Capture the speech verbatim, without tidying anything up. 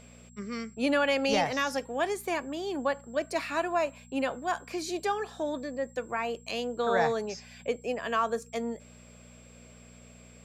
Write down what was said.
Mm-hmm. You know what I mean? Yes. And I was like, what does that mean? What, what, do, how do I, you know, well, cause you don't hold it at the right angle. Correct. and you, it, you know, and all this. And